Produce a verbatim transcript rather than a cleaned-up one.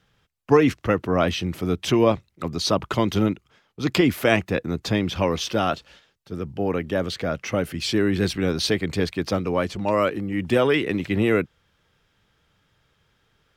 Brief preparation for the tour of the subcontinent was a key factor in the team's horror start to the Border Gavaskar Trophy Series. As we know, the second test gets underway tomorrow in New Delhi, and you can hear it